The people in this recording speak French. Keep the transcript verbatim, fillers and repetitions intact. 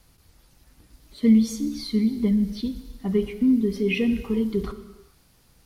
Celui-ci se lie d'amitié avec une de ses jeunes collègues de travail.